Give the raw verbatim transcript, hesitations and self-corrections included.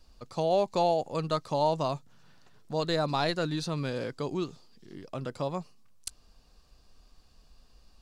Kåre går undercover, hvor det er mig, der ligesom øh, går ud undercover.